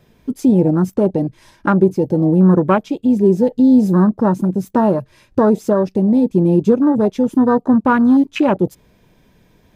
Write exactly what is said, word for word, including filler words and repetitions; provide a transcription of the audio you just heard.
Подсилирана степен. Амбицията на Уимър обаче излиза и извън класната стая. Той все още не е тинейджър, но вече основал компания, чиято